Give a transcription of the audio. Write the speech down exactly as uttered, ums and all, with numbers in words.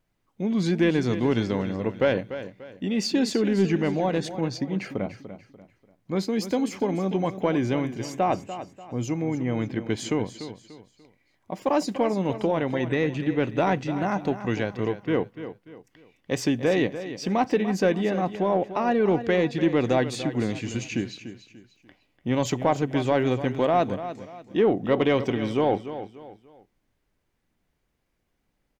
Um dos idealizadores da União Europeia inicia seu livro de memórias com a seguinte frase: "Nós não estamos formando uma coalizão entre Estados, mas uma união entre pessoas." A frase torna notória uma ideia de liberdade inata ao projeto europeu. Essa ideia se materializaria na atual Área Europeia de Liberdade, Segurança e Justiça. Em nosso quarto episódio da temporada, eu, Gabriel Trevisol,